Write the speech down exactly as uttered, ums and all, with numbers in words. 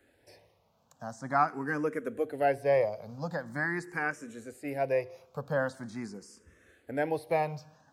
Uh, so God, we're going to look at the book of Isaiah and look at various passages to see how they prepare us for Jesus. And then we'll spend